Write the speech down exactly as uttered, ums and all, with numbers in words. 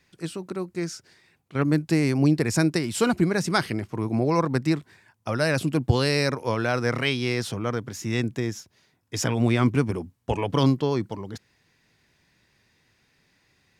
Eso creo que es realmente muy interesante y son las primeras imágenes, porque como vuelvo a repetir, hablar del asunto del poder o hablar de reyes o hablar de presidentes es algo muy amplio, pero por lo pronto y por lo que